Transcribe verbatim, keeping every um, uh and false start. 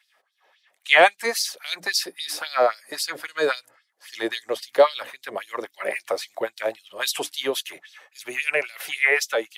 que antes, antes esa, esa enfermedad se le diagnosticaba a la gente mayor de cuarenta, cincuenta años, ¿no? Estos tíos que vivían en la fiesta y que